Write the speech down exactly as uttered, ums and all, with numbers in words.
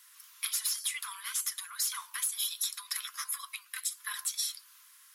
Elle se situe dans l'est de l'océan Pacifique dont elle couvre une petite partie.